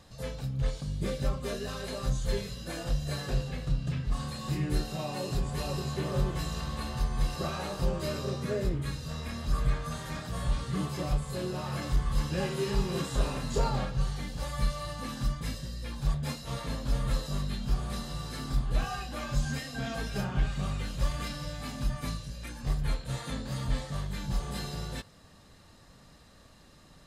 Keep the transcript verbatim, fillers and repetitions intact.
He don't realize our street madman. He recalls his mother's words, crime will never pay. You cross the line, then you will suffer. Like our street meltdown.